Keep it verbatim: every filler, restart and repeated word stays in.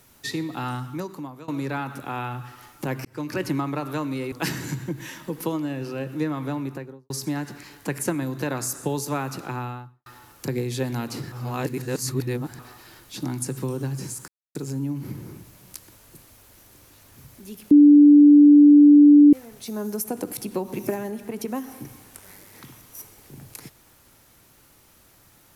A Milku mám veľmi rád a tak konkrétne mám rád veľmi jej úplne, že vie mám veľmi tak rozosmiať, tak chceme ju teraz pozvať a tak jej ženať. Čo nám chce povedať skrze ňu? Díky. Neviem, či mám dostatok vtipov pripravených pre teba.